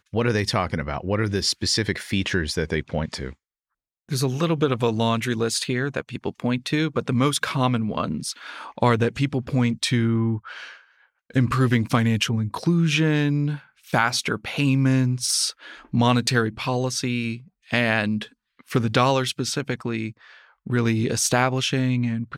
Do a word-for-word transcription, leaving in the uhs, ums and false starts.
What are they talking about? What are the specific features that they point to? There's a little bit of a laundry list here that people point to, but the most common ones are that people point to improving financial inclusion, faster payments, monetary policy, and for the dollar specifically, really establishing and